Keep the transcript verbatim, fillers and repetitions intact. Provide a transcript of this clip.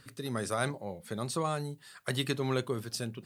kteří mají zájem o financování a díky tomuhle koeficientu